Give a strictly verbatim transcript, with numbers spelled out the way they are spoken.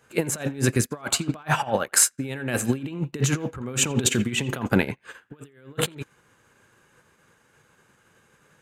Inside Music is brought to you by Holix, the internet's leading digital promotional distribution company. Whether you're looking to